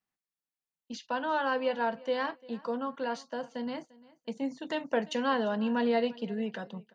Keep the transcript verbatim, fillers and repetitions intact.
Hispano-arabiar artea ikonoklasta zenez, ezin zuten pertsona edo animaliarik irudikatu.